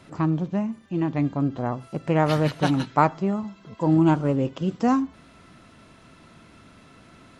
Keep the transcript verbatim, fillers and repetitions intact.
buscándote y no te he encontrado. Esperaba verte en el patio con una Rebequita.